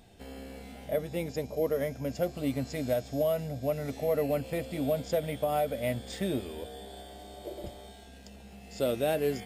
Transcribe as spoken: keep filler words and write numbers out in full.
Everything's in quarter increments. Hopefully you can see that's one, one and a quarter, one fifty, one seventy-five, and two. So that is